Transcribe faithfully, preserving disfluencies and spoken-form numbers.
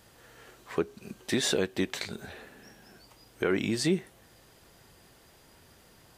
For this I did very easy.